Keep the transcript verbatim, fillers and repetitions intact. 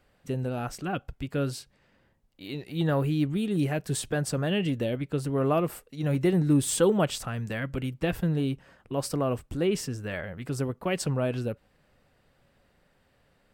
in the last lap, because you know he really had to spend some energy there, because there were a lot of, you know, he didn't lose so much time there, but he definitely lost a lot of places there, because there were quite some riders that